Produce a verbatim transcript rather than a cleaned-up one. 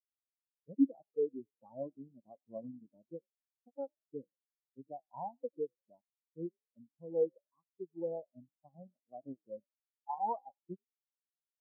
Ready to upgrade your style game without blowing the budget? Check out Stitch. They've got all the good stuff, shirts and polos, activewear, and fine leather goods, all at